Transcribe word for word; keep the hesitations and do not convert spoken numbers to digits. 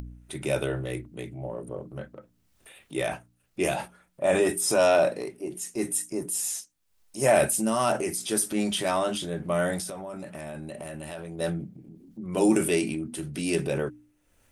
together and make make more of a yeah, yeah. And it's uh it's it's it's yeah, it's not it's just being challenged and admiring someone and and having them motivate you to be a better